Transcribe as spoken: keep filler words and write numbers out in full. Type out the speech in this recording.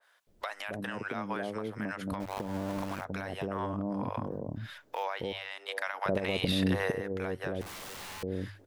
bañarte en un lago es más o menos como, como la playa, ¿no? O, o allí en Nicaragua tenéis eh, playas.